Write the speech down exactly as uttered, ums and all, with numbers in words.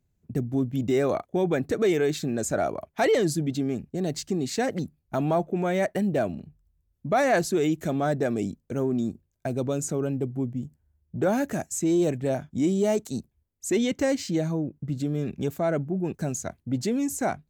dabbobi da yawa kuma ban taɓa yin rashin nasara ba. Har yanzu bijimin yana cikin nishaɗi amma kuma ya ɗan damu. Baya so ya yi kama da mai rauni a gaban sauran dabbobi. Don haka sai ya yarda ya yi yaƙi. Sai ya tashi ya hau bijimin ya fara bugun kansa. Bijiminsa